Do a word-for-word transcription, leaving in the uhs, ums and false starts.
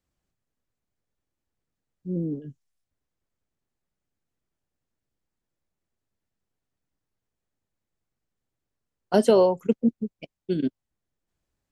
음, 맞아. 그렇게 생각해. 음.